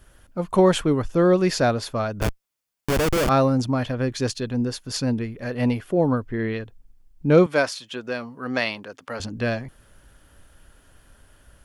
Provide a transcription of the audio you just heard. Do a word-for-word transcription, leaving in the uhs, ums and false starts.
Of course, we were thoroughly satisfied that whatever islands might have existed in this vicinity at any former period, no vestige of them remained at the present day.